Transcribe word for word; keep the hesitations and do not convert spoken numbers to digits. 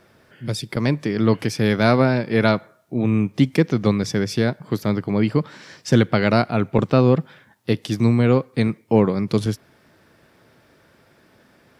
Básicamente, lo que se daba era un ticket donde se decía, justamente como dijo, se le pagará al portador X número en oro. Entonces,